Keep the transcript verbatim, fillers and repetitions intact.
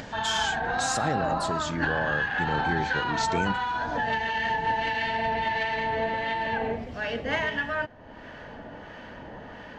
silence as you are, you know, here's what we stand. Are you there?